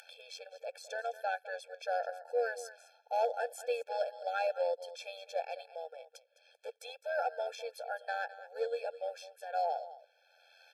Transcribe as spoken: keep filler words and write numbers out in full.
with external factors which are, of course, all unstable and liable to change at any moment. The deeper emotions are not really emotions at all.